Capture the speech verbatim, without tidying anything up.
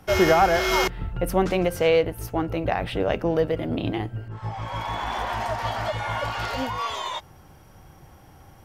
You got it. It's one thing to say it, it's one thing to actually like live it and mean it.